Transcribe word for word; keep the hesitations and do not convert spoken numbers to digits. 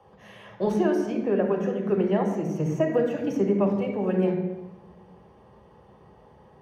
On sait aussi que la voiture du comédien, c'est c'est cette voiture qui s'est déportée pour venir.